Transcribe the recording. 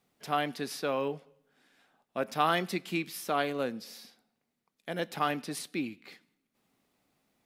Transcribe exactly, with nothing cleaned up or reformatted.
time to sow, a time to keep silence, and a time to speak.